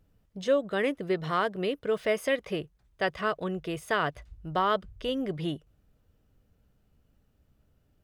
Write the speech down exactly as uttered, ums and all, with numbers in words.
जो गणित विभाग में प्रोफ़ेसर थे, तथा उनके साथ, बाब किंग भी